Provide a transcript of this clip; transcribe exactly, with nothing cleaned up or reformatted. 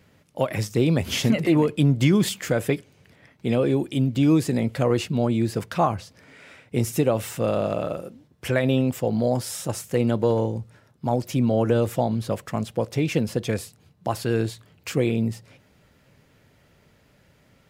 or as they mentioned, it will induce traffic. You know, it will induce and encourage more use of cars instead of uh, planning for more sustainable, multimodal forms of transportation, such as buses, trains.